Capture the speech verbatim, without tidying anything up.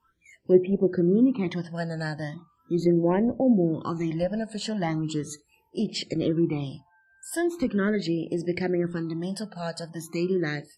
where people communicate with one another using one or more of the eleven official languages each and every day. Since technology is becoming a fundamental part of this daily life,